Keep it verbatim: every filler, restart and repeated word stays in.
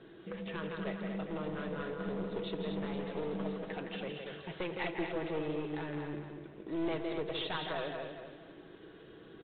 transcripts of nine nine nine calls which have been made all across the country. I think everybody um, lives with a shadow